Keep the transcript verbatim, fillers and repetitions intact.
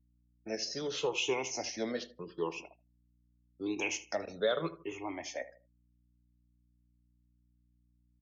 L'estiu sol ser l'estació més pluviosa, mentre que l'hivern és la més seca.